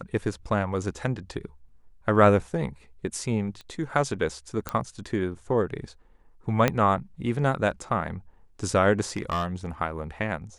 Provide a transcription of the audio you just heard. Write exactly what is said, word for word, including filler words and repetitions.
if his plan was attended to. I rather think it seemed too hazardous to the constituted authorities, who might not, even at that time, desire to see arms in Highland hands.